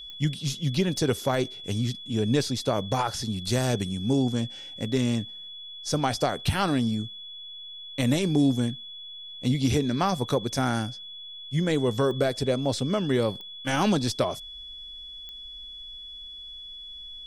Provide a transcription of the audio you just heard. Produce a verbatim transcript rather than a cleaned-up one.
You, you you get into the fight and you you initially start boxing, you jab and you moving, and then somebody start countering you and they moving and you get hit in the mouth a couple of times. You may revert back to that muscle memory of, man, I'm gonna just start.